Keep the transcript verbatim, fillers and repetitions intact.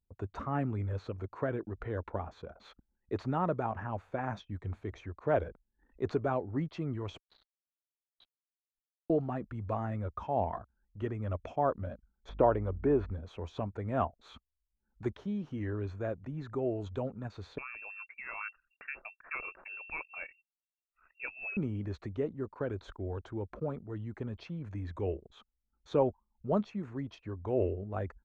the timeliness of the credit repair process. It's not about how fast you can fix your credit. It's about reaching your... People might be buying a car, getting an apartment, starting a business, or something else. The key here is that these goals don't necessarily... What you need is to get your credit score to a point where you can achieve these goals. So once you've reached your goal, like